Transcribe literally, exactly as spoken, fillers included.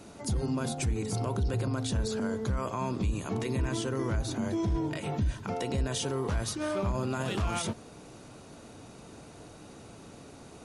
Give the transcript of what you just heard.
Too much tree, the smoke is making my chest hurt. Girl on me, I'm thinking I should've rest her. Hey, I'm thinking I should've rest all night long.